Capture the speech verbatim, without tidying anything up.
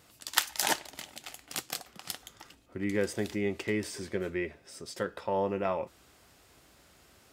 Who do you guys think the encased is going to be? So start calling it out.